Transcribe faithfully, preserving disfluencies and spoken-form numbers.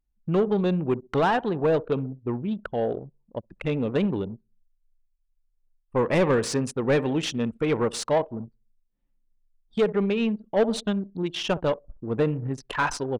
noblemen would gladly welcome the recall of the King of England. For ever since the revolution in favour of Scotland, he had remained obstinately shut up within his castle of